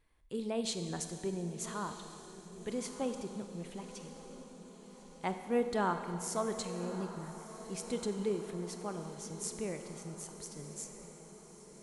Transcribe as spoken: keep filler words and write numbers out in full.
Elation must have been in his heart, but his face did not reflect it. Ever a dark and solitary enigma, he stood aloof from his followers in spirit as in substance.